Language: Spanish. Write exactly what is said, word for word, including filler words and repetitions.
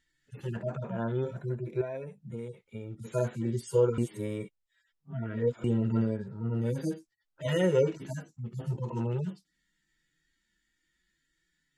Esta es la etapa para mí bastante clave de eh, empezar a escribir solo. Dice, bueno, lo he escrito un montón de veces, un montón de veces. A día de hoy quizás me pasa un poco menos,